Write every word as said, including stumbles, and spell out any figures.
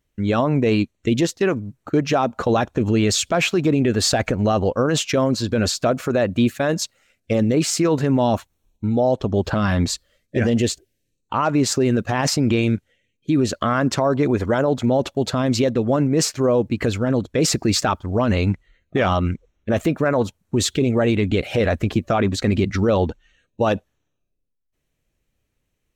Young, they they just did a good job collectively, especially getting to the second level. Ernest Jones has been a stud for that defense, and they sealed him off multiple times. And yeah. then just obviously in the passing game, he was on target with Reynolds multiple times. He had the one missed throw because Reynolds basically stopped running. Yeah. Um, and I think Reynolds was getting ready to get hit. I think he thought he was going to get drilled. But